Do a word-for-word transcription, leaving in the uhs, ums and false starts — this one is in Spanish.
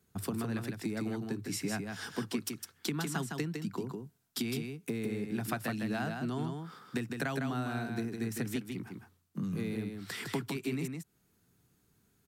Una forma de la afectividad como autenticidad. Porque, porque ¿qué más, más auténtico que eh, la fatalidad, ¿no? del, del trauma de, de, de ser víctima? víctima. Uh-huh. eh, porque, porque en este